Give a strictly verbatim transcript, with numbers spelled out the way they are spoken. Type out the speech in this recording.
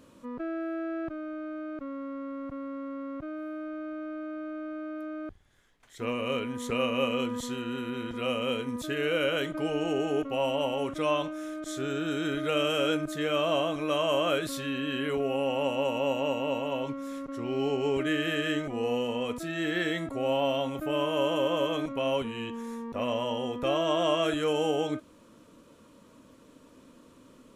真神是人千古保障，是人将来希望。主领我经狂风暴雨，到达永